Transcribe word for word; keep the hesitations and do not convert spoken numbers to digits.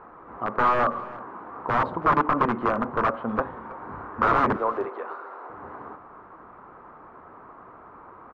അപ്പോൾ കോസ്റ്റ് കൂടിക്കൊണ്ടിരിക്കുകയാണ്, പ്രൊഡക്ഷൻ്റെ വില ഇടിഞ്ഞുകൊണ്ടിരിക്കുക.